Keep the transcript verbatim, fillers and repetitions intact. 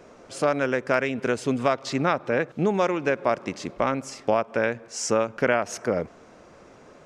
persoanele care intră sunt vaccinate, numărul de participanți poate să crească.